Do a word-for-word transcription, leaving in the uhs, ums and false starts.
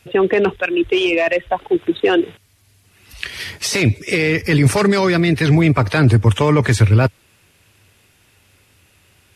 que nos permite llegar a estas conclusiones. Sí, eh, el informe obviamente es muy impactante por todo lo que se relata.